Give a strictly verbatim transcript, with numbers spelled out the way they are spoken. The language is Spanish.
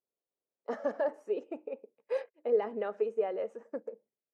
Sí, en las no oficiales.